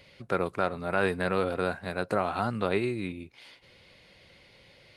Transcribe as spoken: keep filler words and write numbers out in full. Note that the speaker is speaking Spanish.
Pero claro, no era dinero de verdad, era trabajando ahí